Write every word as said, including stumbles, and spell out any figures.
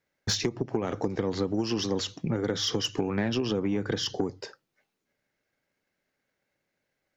La pressió popular contra els abusos dels agressors polonesos havia crescut.